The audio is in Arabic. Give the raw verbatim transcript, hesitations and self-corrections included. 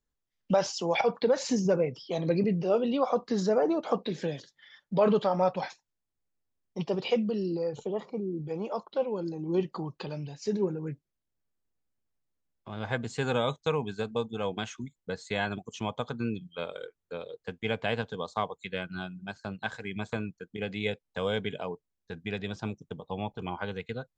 بس واحط بس الزبادي، يعني بجيب الدوابل دي واحط الزبادي وتحط الفراخ، برضو طعمها تحفه. انت بتحب الفراخ البانيه اكتر ولا الورك والكلام ده، صدر ولا ورك؟ انا بحب الصدر اكتر، وبالذات برضه لو مشوي. بس يعني ما كنتش معتقد ان ال- التتبيله بتاعتها بتبقى صعبه كده. يعني أنا مثلا اخري مثلا التتبيله دي توابل، او التتبيله دي مثلا ممكن تبقى طماطم او حاجه زي كده.